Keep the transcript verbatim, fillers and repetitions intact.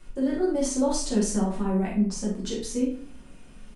"The little miss lost herself, I reckon," said the gypsy.